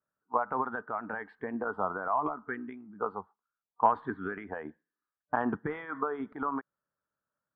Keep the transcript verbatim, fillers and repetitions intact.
whatever the contracts, tenders are there, all are pending because of cost is very high. And pay by kilometer